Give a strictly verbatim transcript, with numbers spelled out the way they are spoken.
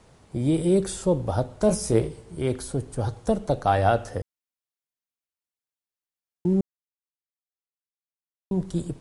ये एक सौ बहत्तर से एक सौ चौहत्तर तक आयात है की